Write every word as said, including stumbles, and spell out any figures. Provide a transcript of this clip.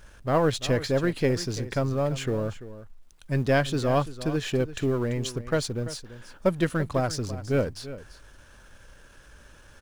Bowers checks every case as it comes on shore and dashes off to the ship to arrange the precedence of different classes of goods.